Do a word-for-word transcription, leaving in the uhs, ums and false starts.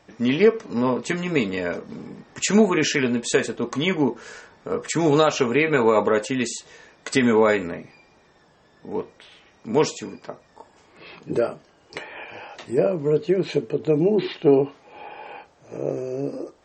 нелеп, но тем не менее, почему вы решили написать эту книгу, почему в наше время вы обратились к теме войны? Вот, можете вы так? Да, я обратился потому, что э,